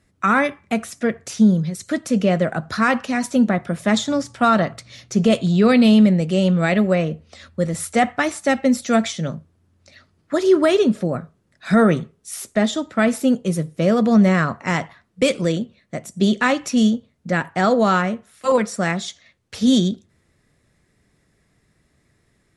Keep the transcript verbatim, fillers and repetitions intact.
Our expert team has put together a Podcasting by Professionals product to get your name in the game right away with a step-by-step instructional. What are you waiting for? Hurry. Special pricing is available now at bit.ly, that's bit.ly forward slash P